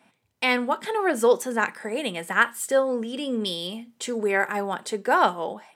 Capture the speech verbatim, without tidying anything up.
And what kind of results is that creating? Is that still leading me to where I want to go?